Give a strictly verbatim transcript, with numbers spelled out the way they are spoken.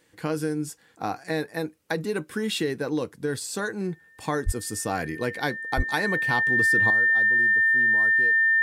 cousins. Uh, and, and I did appreciate that, look, there's certain parts of society. Like I, I'm, I am a capitalist at heart. I believe the free market